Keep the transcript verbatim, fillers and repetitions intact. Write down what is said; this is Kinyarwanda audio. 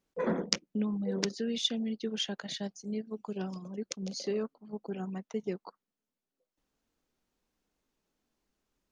ni umuyobozi w'ishami ry'ubushakashatsi n'ivugurura muri Komisiyo yo kuvugurura amategeko